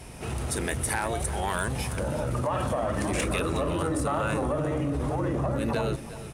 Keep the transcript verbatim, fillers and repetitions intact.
It's a metallic orange. You can get a little inside. Windows.